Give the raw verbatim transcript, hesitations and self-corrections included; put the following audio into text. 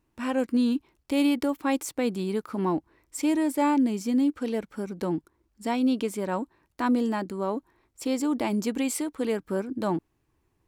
भारतनि टेरिड'फाइट्स बायदि रोखोमाव सेरोजा नैजिनै फोलेरफोर दं, जायनि गेजेराव तामिलनाडुआव सेजौ दाइनजिब्रैसो फोलेरफोर दं।